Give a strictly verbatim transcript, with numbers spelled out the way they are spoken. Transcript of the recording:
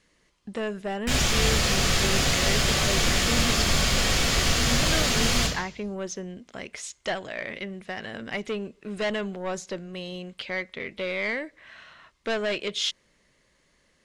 The Venom series was really good because even though Reese's acting wasn't like stellar in Venom, I think Venom was the main character there, but like it